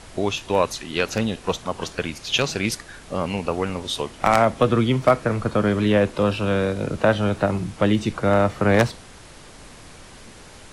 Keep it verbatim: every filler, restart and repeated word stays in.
по ситуации и оценивать просто-напросто риск. Сейчас риск ну, довольно высокий. А по другим факторам, которые влияют тоже, та же там политика ФРС,